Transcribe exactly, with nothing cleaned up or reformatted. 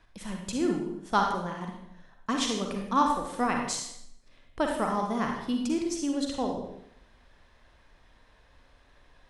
If I do, thought the lad, I shall look an awful fright. But for all that, he did as he was told.